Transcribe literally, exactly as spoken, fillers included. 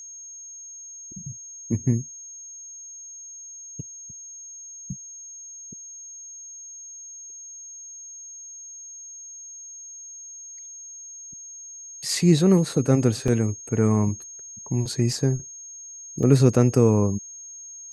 Ujú. Sí, yo no uso tanto el celu, pero ¿cómo se dice? No lo uso tanto